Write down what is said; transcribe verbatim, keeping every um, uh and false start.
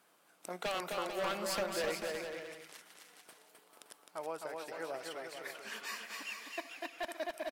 I'm gone for one Sunday. I was actually here last week.